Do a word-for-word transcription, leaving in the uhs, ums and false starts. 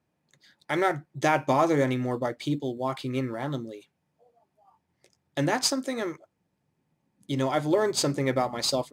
I'm not that bothered anymore by people walking in randomly. And that's something I'm, you know, I've learned something about myself